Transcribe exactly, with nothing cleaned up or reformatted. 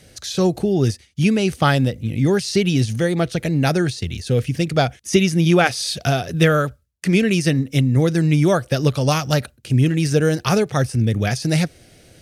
so cool is you may find that you know, your city is very much like another city. So if you think about cities in the U S, uh, there are communities in, in northern New York that look a lot like communities that are in other parts of the Midwest, and they have